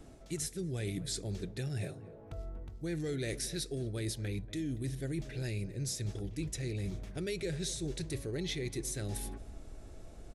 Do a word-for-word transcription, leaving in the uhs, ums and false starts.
It's the waves on the dial, where Rolex has always made do with very plain and simple detailing. Omega has sought to differentiate itself